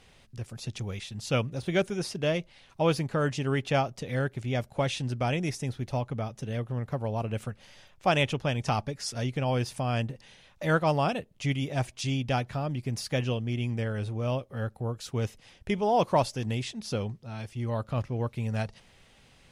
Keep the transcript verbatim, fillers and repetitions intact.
different situations. So as we go through this today, I always encourage you to reach out to Eric if you have questions about any of these things we talk about today. We're going to cover a lot of different financial planning topics. Uh, you can always find Eric online at judy f g dot com. You can schedule a meeting there as well. Eric works with people all across the nation. So uh, if you are comfortable working in that